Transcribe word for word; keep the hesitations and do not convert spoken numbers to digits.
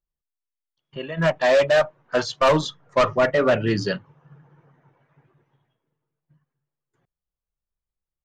Helena tied up her spouse for whatever reason.